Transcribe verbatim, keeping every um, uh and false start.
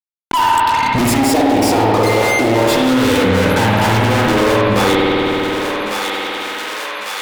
Di sisa kisah emotional and